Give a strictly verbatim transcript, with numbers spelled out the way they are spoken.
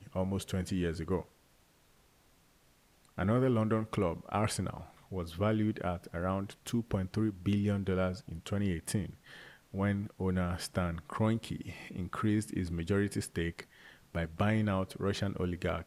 almost twenty years ago. Another London club, Arsenal, was valued at around two point three billion dollars in twenty eighteen when owner Stan Kroenke increased his majority stake by buying out Russian oligarch